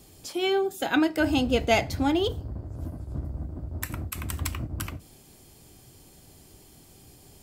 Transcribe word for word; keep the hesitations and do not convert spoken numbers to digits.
two. So I'm going to go ahead and give that twenty.